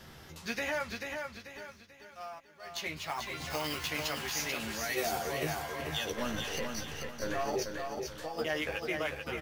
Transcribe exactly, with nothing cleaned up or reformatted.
Do they have? Do they have? Do they have? Do they have? Uh, red chain chomper. One with chain chomper scene, right? Yeah, yeah, yeah. Yeah, the one that. Yeah, you can see like.